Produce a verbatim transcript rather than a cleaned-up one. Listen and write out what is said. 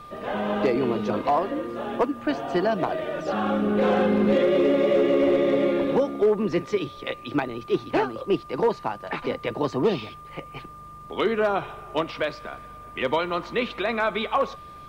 Der junge John Alden und Priscilla Mullins. Hoch oben sitze ich. Ich meine nicht ich, ich meine nicht mich, der Großvater, der, der große William. Brüder und Schwestern, wir wollen uns nicht länger wie aus...